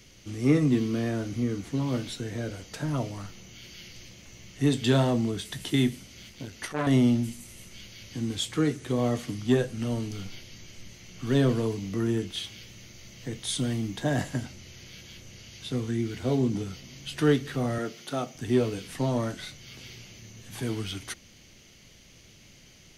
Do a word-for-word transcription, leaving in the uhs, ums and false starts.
The Indian man here in Florence, they had a tower. His job was to keep a train and the streetcar from getting on the railroad bridge at the same time. So he would hold the streetcar up top of the hill at Florence if there was a